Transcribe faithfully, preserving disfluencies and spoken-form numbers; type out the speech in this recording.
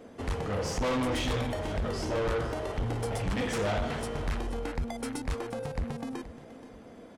We'll go slow motion, I go slower, I can mix it up.